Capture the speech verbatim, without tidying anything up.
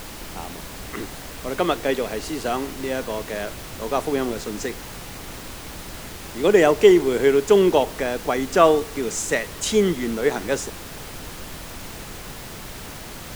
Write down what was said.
啊！我哋今日繼續係思想呢一個嘅路加福音嘅信息。如果你有機會去到中國嘅貴州叫石天縣旅行嘅時候，